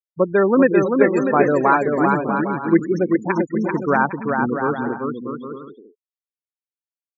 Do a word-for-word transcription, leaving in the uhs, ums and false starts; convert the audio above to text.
But they're limited, they're limited by their lack of reason, which is a capacity to grasp the universe.